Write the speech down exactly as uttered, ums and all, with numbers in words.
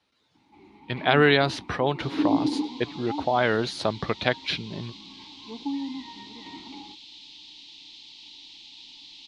In areas prone to frost, it requires some protection in